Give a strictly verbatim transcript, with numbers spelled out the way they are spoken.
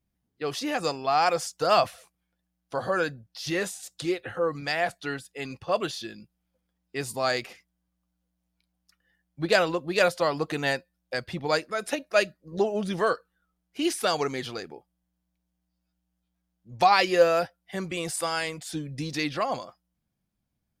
Yo, she has a lot of stuff for her to just get her master's in publishing. Is like, we gotta look. We gotta start looking at at people like, like take like Lil Uzi Vert. He's signed with a major label via him being signed to D J Drama.